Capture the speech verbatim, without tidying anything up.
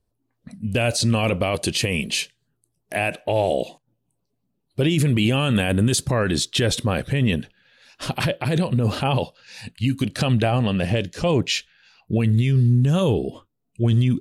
That's not about to change at all. But even beyond that, and this part is just my opinion, I, I don't know how you could come down on the head coach when you know, when you